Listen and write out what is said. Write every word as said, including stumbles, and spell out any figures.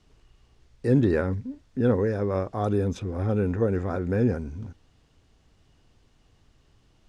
India, you know, we have an audience of one hundred twenty-five million.